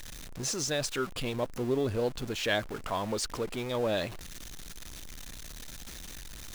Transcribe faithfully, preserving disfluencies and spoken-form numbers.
Missus Nestor came up the little hill to the shack where Tom was clicking away.